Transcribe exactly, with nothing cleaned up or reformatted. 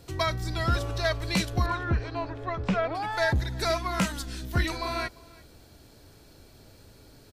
Boxing nerds with Japanese words written on the front side and the back of the covers. For your mind.